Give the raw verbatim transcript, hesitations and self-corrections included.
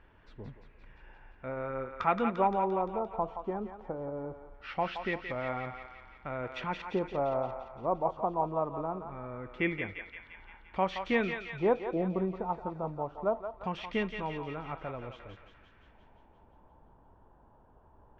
Qadim zamonlarda Toshkent Shoshtepa, Chaktepa va boshqa nomlar bilan kelgan. Toshkent deb o'n birinchi asrdan boshlab Toshkent nomi bilan atala boshlaydi.